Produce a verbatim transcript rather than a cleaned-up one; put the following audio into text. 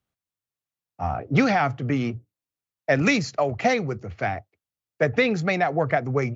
Uh, you have to be at least okay with the fact that things may not work out the way